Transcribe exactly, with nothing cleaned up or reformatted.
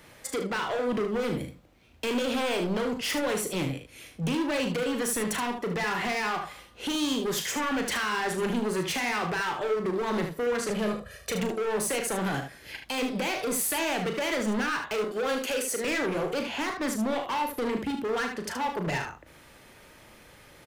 by older women, and they had no choice in it. DeRay Davison talked about how he was traumatized when he was a child by an older woman forcing him to do oral sex on her. And that is sad, but that is not a one-case scenario. It happens more often than people like to talk about.